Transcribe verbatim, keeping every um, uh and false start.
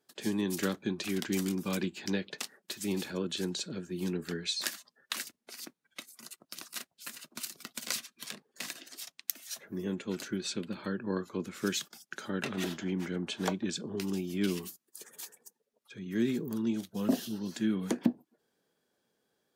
Tune in, drop into your dreaming body, connect to the intelligence of the universe. From the Untold Truths of the Heart Oracle, the first card on the Dream Drum tonight is Only You. So you're the only one who will do